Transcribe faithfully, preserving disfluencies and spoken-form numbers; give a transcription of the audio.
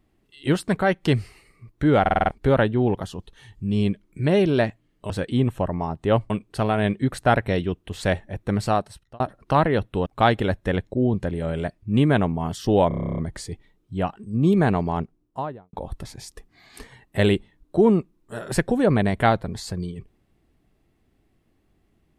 just ne kaikki pyörä, pyöräjulkaisut, niin meille on se informaatio, on sellainen yksi tärkeä juttu se, että me saataisiin tar- tarjottua kaikille teille kuuntelijoille nimenomaan suomeksi ja nimenomaan ajankohtaisesti. Eli kun se kuvio menee käytännössä niin,